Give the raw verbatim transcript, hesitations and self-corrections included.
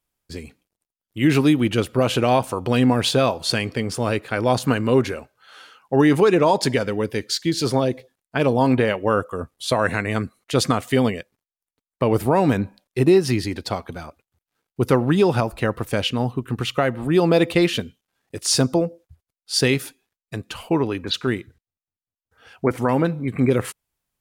Usually we just brush it off or blame ourselves, saying things like, I lost my mojo. Or we avoid it altogether with excuses like, I had a long day at work, or sorry, honey, I'm just not feeling it. But with Roman, it is easy to talk about. With a real healthcare professional who can prescribe real medication. It's simple, safe, and totally discreet. With Roman, you can get a